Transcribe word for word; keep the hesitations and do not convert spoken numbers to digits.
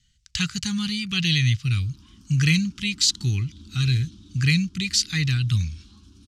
थाखोथामारि बादायलायनायफोराव grand prix gold आरो grand prix आयदा दं।